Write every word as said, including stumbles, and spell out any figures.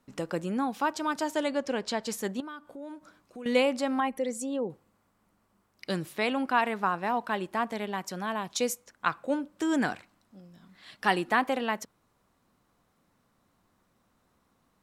Uite că din nou facem această legătură, ceea ce sădim acum, culegem mai târziu. În felul în care va avea o calitate relațională acest acum tânăr. Da. Calitate relațională